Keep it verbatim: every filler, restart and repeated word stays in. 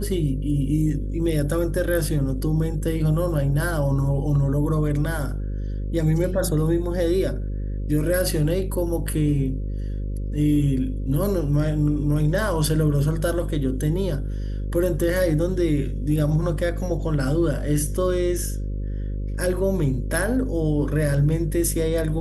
y, y- y inmediatamente reaccionó tu mente y dijo, no, no hay nada o no, o no logro ver nada. Y a mí me Sí, pasó lo mismo ese día. Yo reaccioné y como que eh, no, no, no hay, no hay nada o se logró soltar lo que yo tenía. Pero entonces ahí es donde, digamos, uno queda como con la duda, ¿esto es algo mental o realmente si hay algo